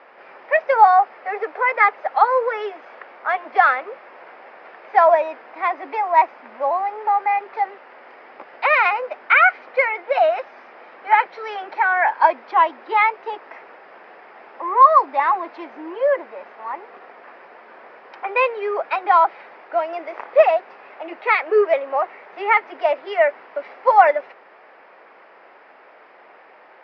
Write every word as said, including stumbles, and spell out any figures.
First of all, there's a part that's always undone, so it has a bit less rolling momentum. And after this, you actually encounter a gigantic roll down, which is new to this one. And then you end off going in this pit, and you can't move anymore, so you have to get here before the